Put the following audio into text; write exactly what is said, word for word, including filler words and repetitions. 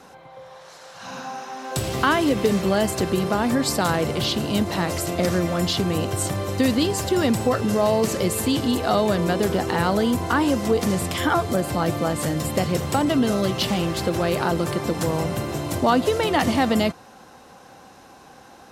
I have been blessed to be by her side as she impacts everyone she meets. Through these two important roles as C E O and mother to Allie, I have witnessed countless life lessons that have fundamentally changed the way I look at the world. While you may not have an